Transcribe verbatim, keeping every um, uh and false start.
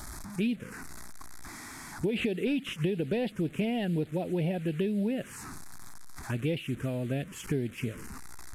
either. We should each do the best we can with what we have to do with. I guess you call that stewardship.